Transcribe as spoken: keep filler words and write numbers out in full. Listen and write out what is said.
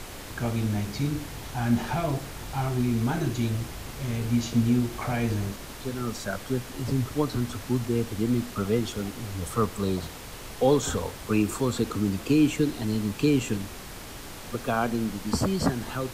COVID nineteen, and how are we managing uh, this new crisis? General subject, it's important to put the epidemic prevention in the first place. Also, reinforce the communication and education regarding the disease and how